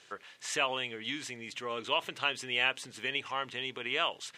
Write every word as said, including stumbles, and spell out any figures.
selling or using these drugs, oftentimes in the absence of any harm to anybody else.